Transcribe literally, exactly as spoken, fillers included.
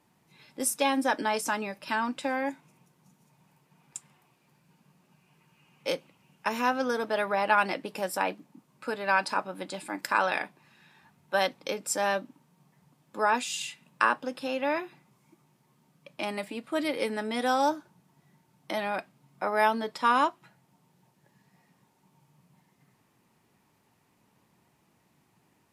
This stands up nice on your counter. It, I have a little bit of red on it because I put it on top of a different color. But it's a brush applicator. And if you put it in the middle and around the top,